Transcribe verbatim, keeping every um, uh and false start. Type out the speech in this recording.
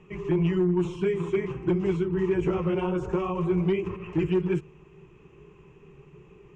then you will see, see the misery that's dropping out is causing me. If you listen